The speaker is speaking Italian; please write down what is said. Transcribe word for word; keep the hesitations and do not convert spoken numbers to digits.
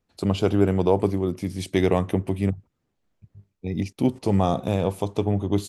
Insomma, ci arriveremo dopo, ti, ti- ti spiegherò anche un pochino il tutto, ma eh, ho fatto comunque questo